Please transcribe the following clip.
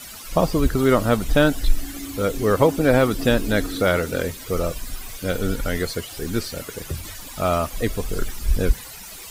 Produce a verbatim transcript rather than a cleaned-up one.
possibly because we don't have a tent, but we're hoping to have a tent next Saturday put up. Uh, I guess I should say this Saturday, uh, April third. If